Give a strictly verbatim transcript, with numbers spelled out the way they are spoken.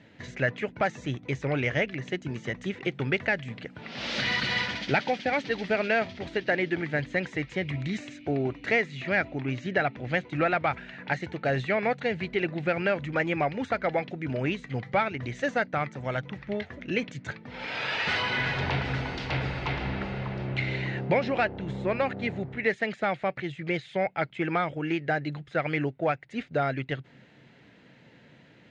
législature passée et selon les règles, cette initiative est tombée caduque. La conférence des gouverneurs pour cette année deux mille vingt-cinq se tient du dix au treize juin à Kolwezi dans la province du Lualaba. À cette occasion, notre invité, le gouverneur du Maniema Moussa Kabwankoubi Moïse, nous parle de ses attentes. Voilà tout pour les titres. Bonjour à tous. Au Nord Kivu, plus de cinq cents enfants présumés sont actuellement enrôlés dans des groupes armés locaux actifs dans le territoire.